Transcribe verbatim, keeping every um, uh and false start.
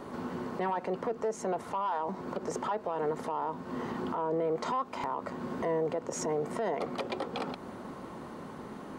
Now I can put this in a file, put this pipeline in a file uh, named TalkCalc and get the same thing.